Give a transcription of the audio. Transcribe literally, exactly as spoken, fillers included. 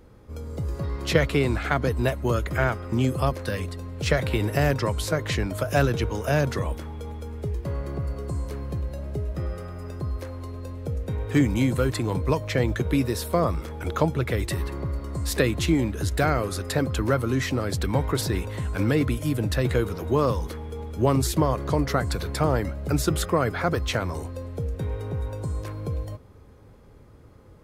Check-in Habit Network app new update. Check-in airdrop section for eligible airdrop. Who knew voting on blockchain could be this fun and complicated? Stay tuned as DAOs attempt to revolutionize democracy and maybe even take over the world. One smart contract at a time, and subscribe Habit channel.